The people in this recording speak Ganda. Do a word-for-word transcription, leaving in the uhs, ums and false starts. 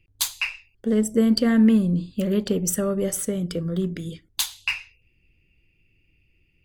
Pulezidenti Amin yaleeta ebisawo bya ssente mu Libya.